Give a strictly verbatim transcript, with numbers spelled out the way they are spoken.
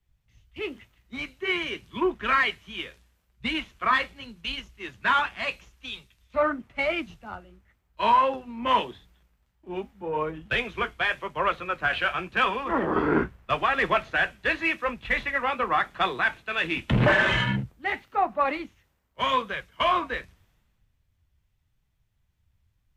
Extinct. It did. Look right here. This frightening beast is now extinct. Turn page, darling. Almost. Oh, boy. Things look bad for Boris and Natasha until the wily What's That, dizzy from chasing around the rock, collapsed in a heap. Let's go, Boris. Hold it. Hold it.